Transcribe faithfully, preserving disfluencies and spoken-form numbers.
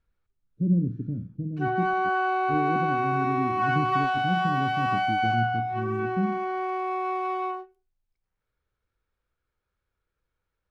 Kenan Işık ha. Kenan Işık. O, o da yani bizim süreçten sonra vefat etti. Yanlış hatırlamıyorsam.